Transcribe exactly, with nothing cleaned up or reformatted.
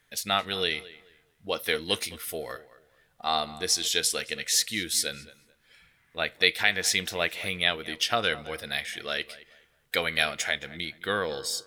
It's not really what they're looking for. Um, this is just like an excuse, and like they kind of seem to like hang out with each other more than actually like going out and trying to meet girls.